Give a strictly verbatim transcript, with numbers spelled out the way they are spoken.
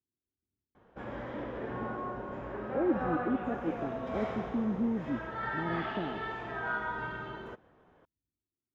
E ji ịkọpụta ọtụtụ ihe ubi mara Chad.